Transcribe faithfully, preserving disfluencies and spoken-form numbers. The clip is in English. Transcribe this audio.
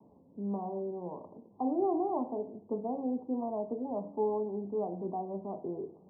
Mine was I don't know mine was like the very mainstream one, like taking a phone into like the dinosaur age.